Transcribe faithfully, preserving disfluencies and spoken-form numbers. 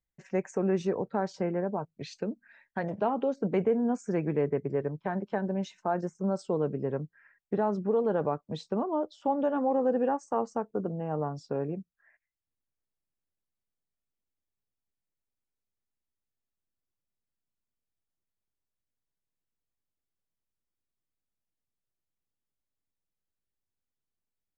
refleksoloji o tarz şeylere bakmıştım. Hani daha doğrusu bedeni nasıl regüle edebilirim? Kendi kendimin şifacısı nasıl olabilirim? Biraz buralara bakmıştım ama son dönem oraları biraz savsakladım ne yalan söyleyeyim.